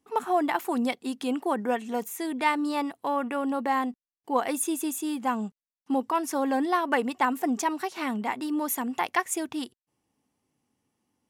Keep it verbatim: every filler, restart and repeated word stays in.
McMahon đã phủ nhận ý kiến của luật luật sư Damien O'Donovan của a xê xê xê rằng một con số lớn lao bảy mươi tám phần trăm khách hàng đã đi mua sắm tại các siêu thị.